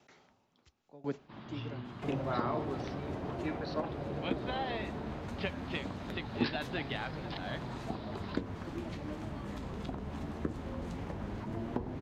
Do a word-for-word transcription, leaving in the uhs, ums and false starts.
Com Tigra. Uma algo assim, porque o pessoal... What's that? Tick, tick, tick. Is that the gap in the tire?